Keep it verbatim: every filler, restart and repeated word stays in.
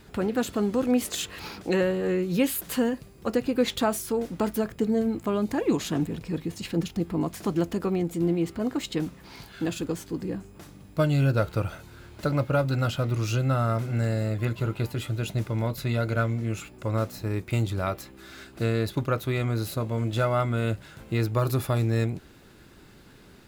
Ponieważ pan burmistrz jest od jakiegoś czasu bardzo aktywnym wolontariuszem Wielkiej Orkiestry Świątecznej Pomocy, to dlatego między innymi jest pan gościem naszego studia. Pani redaktor, tak naprawdę nasza drużyna Wielkiej Orkiestry Świątecznej Pomocy, ja gram już ponad pięć lat. Współpracujemy ze sobą, działamy, jest bardzo fajny